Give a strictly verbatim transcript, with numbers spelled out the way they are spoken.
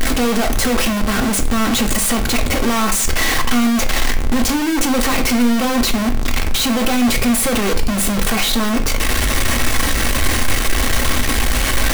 gave up talking about this branch of the subject at last, and, returning to the fact of the engagement, she began to consider it in some fresh light.